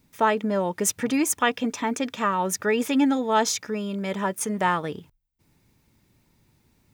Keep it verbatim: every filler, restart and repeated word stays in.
Fied milk is produced by contented cows grazing in the lush green mid-Hudson Valley.